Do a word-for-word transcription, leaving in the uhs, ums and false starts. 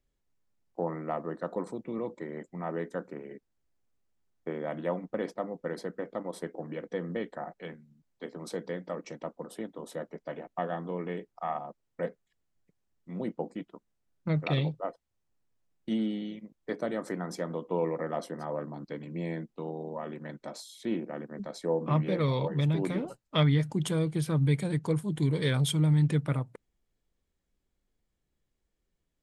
con la beca Colfuturo, que es una beca que te daría un préstamo, pero ese préstamo se convierte en beca en, desde un setenta a ochenta por ciento, o sea que estarías pagándole a muy poquito a largo Ok. plazo. Y te estarían financiando todo lo relacionado al mantenimiento, alimentación, sí, la alimentación, Ah, vivienda, pero los ven acá, estudios. había escuchado que esas becas de Colfuturo eran solamente para